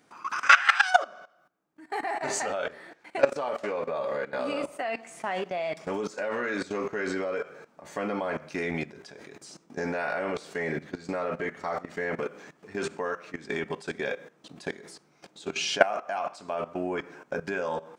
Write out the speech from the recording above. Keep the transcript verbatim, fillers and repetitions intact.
So that's how I feel about it right now. He's though. so excited. And what's ever is so crazy about it, a friend of mine gave me the tickets. And that I almost fainted because he's not a big hockey fan, but his work, he was able to get some tickets. So shout out to my boy Adil